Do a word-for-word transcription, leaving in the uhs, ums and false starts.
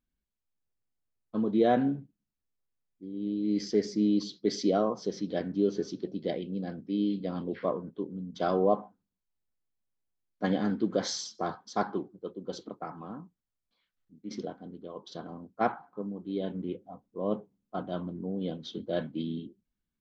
Kemudian di sesi spesial, sesi ganjil, sesi ketiga ini nanti jangan lupa untuk menjawab pertanyaan tugas satu atau tugas pertama. Nanti silakan dijawab secara lengkap, kemudian di-upload pada menu yang sudah di